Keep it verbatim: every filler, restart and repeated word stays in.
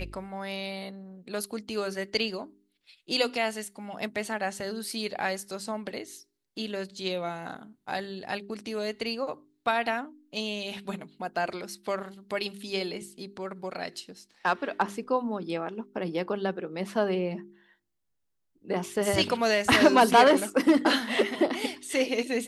como en los cultivos de trigo y lo que hace es como empezar a seducir a estos hombres y los lleva al, al cultivo de trigo para, eh, bueno, matarlos por, por infieles y por borrachos. Ah, pero así como llevarlos para allá con la promesa de, de hacer Sí, como de maldades. seducirlo. Sí, sí,